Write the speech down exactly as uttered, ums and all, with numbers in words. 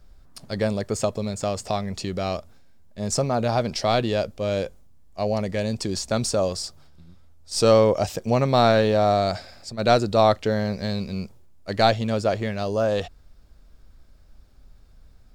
again, like the supplements I was talking to you about, and something I haven't tried yet, but I want to get into is stem cells. Mm-hmm. So I th- one of my, uh, so my dad's a doctor, and, and, and a guy he knows out here in L A